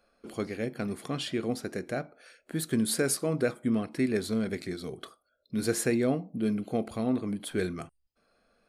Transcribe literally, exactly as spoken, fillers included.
progrès quand nous franchirons cette étape, puisque nous cesserons d'argumenter les uns avec les autres. Nous essayons de nous comprendre mutuellement.